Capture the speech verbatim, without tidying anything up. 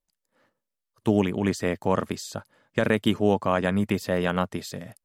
Tuuli ulisee korvissa ja reki huokaa ja nitisee ja natisee.